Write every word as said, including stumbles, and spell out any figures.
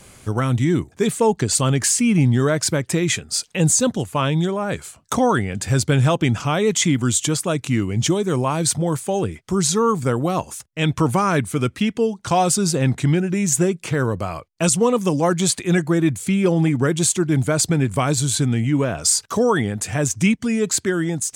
around you. They focus on exceeding your expectations and simplifying your life. Corient has been helping high achievers just like you enjoy their lives more fully, preserve their wealth, and provide for the people, causes, and communities they care about. As one of the largest integrated fee-only registered investment advisors in the U S, Corient has deeply experienced